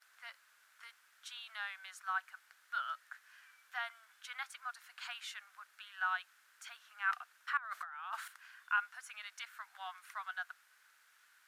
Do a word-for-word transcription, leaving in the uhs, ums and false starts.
that the genome is like a book, then genetic modification would be like taking out a paragraph and putting in a different one from another